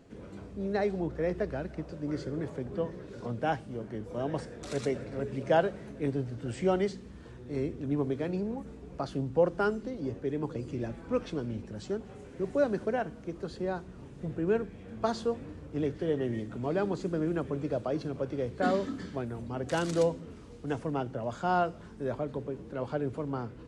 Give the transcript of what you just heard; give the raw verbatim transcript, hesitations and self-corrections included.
Y algo me gustaría destacar que esto tiene que ser un efecto contagio, que podamos replicar en nuestras instituciones eh, el mismo mecanismo, paso importante, y esperemos que, que la próxima administración lo pueda mejorar, que esto sea un primer paso en la historia de Mebien. Como hablamos siempre de una política país y una política de Estado, bueno, marcando una forma de trabajar, de trabajar, trabajar en forma